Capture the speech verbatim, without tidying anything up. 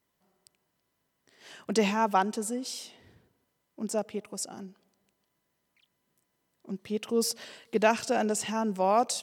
Und der Herr wandte sich und sah Petrus an. Und Petrus gedachte an des Herrn Wort,